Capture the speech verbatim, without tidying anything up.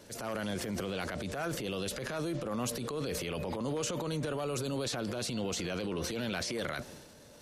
Está ahora en el centro de la capital, cielo despejado y pronóstico de cielo poco nuboso con intervalos de nubes altas y nubosidad de evolución en la sierra.